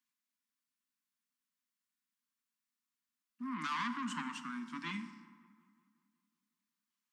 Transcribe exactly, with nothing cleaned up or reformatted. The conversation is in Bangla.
হুম, আমার কোনো সমস্যা নেই। যদি